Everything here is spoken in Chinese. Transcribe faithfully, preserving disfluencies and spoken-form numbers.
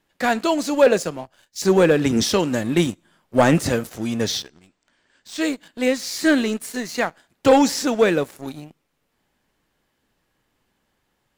感动是为了什么？是为了领受能力，完成福音的使命。所以连圣灵赐下都是为了福音。